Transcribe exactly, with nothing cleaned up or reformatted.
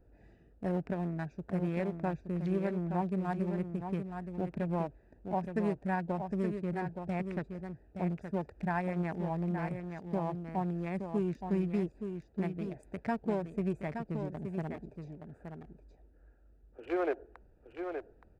upravo na našu karijeru, kao što je živali mnogi mladi umetnici upravo ostavio trag, ostavio jedan pečat onog svog trajanja u onome što oni jesu i što i vi negde jeste. Kako se vi sećate Živana Saramendića? Živan je